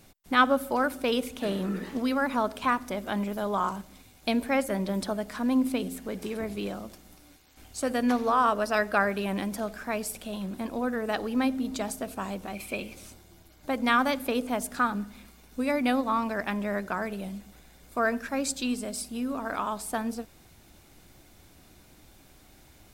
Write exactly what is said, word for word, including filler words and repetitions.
Now before faith came, we were held captive under the law, imprisoned until the coming faith would be revealed. So then the law was our guardian until Christ came, in order that we might be justified by faith. But now that faith has come, we are no longer under a guardian. For in Christ Jesus, you are all sons of